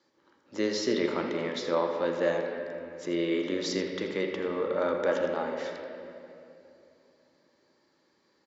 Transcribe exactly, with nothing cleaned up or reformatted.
This city continues to offer them the elusive ticket to a better life.